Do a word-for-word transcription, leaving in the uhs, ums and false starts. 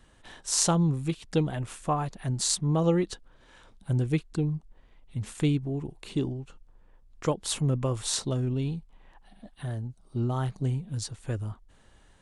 some victim and fight and smother it, and the victim, enfeebled or killed, drops from above slowly and lightly as a feather.